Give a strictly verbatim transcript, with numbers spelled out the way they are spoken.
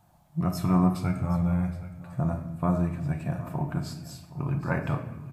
That's what it looks like on there. Kind of fuzzy because I can't focus. It's really bright up.